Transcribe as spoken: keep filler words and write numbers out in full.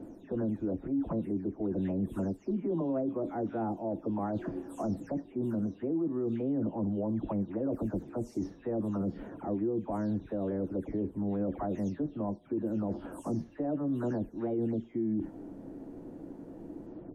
coming to a three-point lead before the ninth minute. C J Malloy got Ardra off the mark on fifteen minutes. They would remain on one point right up until fifty-seven minutes. A real barn spell there for the Pearse Memorial Park, and just not good enough. On seven minutes, Ryan McHugh